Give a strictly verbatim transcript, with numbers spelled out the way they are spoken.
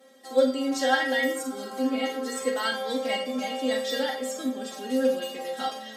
वो तीन चार लाइन्स बोलती हैं, जिसके बाद वो कहती हैं कि अक्षरा इसको भोजपुरी में बोल के दिखाओ।